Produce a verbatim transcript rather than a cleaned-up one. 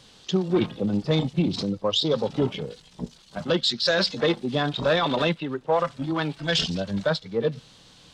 too weak to maintain peace in the foreseeable future. At Lake Success, debate began today on the lengthy report of the U N Commission that investigated